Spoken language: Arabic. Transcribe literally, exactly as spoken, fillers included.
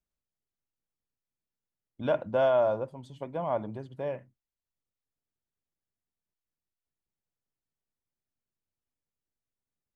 لا، ده ده في مستشفى الجامعه الامتياز بتاعي.